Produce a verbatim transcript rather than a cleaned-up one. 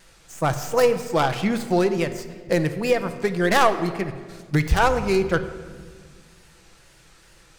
slash slaves slash useful idiots. And if we ever figure it out, we can retaliate or